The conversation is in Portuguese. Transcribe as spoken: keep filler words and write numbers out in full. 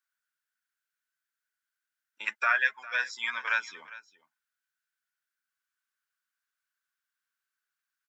Itália com pezinho no Brasil.